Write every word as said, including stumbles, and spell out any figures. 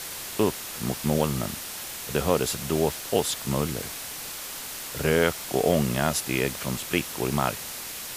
upp mot molnen och det hördes ett dovt åskmuller. Rök och ånga steg från sprickor i mark.